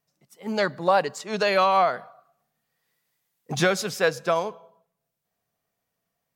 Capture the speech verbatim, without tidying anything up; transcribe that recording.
It's in their blood. It's who they are. And Joseph says, don't.